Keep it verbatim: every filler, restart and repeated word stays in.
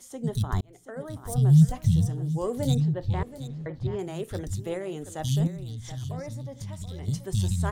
signify an early form of sexism woven into the fabric of our D N A from its very inception? Or is it a testament to the society